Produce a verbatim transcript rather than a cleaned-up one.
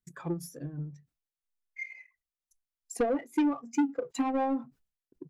concerned. So let's see what the Teacup Tarot